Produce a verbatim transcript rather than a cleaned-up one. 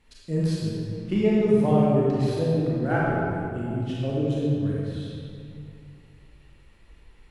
Instantly, he and the vine were descending rapidly in each other's embrace.